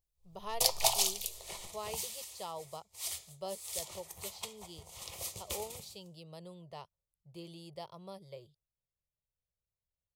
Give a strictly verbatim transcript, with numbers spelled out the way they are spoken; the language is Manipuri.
ꯚꯥꯔꯠꯀꯤ ꯈ꯭ꯋꯥꯏꯗꯒꯤ ꯆꯥꯎꯕ ꯕꯁ ꯆꯠꯊꯣꯛ ꯆꯠꯁꯤꯟꯒꯤ ꯊꯑꯣꯡꯁꯤꯡꯒꯤ ꯃꯅꯨꯡꯗ ꯗꯤꯜꯂꯤꯗ ꯑꯃ ꯂꯩ꯫